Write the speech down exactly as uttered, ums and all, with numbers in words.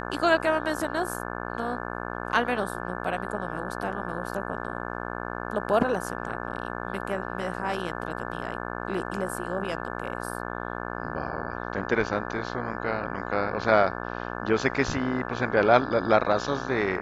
Y con lo que me mencionas, no, al menos no, para mí cuando me gusta algo, me gusta cuando lo puedo relacionar, ¿no? Y me, qued- me deja ahí entretenida y, le- y le sigo viendo qué es. Va, va, va. Está interesante eso, nunca, nunca, o sea, yo sé que sí, pues en realidad la- las razas de,